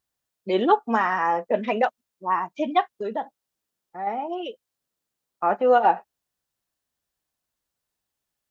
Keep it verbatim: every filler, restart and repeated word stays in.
Đến lúc mà cần hành động là trên nhấp dưới giật. Đấy, khó chưa?